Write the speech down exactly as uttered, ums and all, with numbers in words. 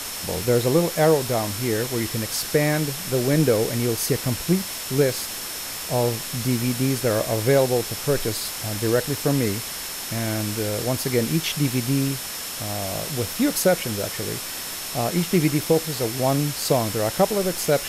There's a little arrow down here where you can expand the window and you'll see a complete list of D V Ds that are available to purchase uh, directly from me. And uh, once again, each D V D, uh, with few exceptions actually, uh, each D V D focuses on one song. There are a couple of exceptions.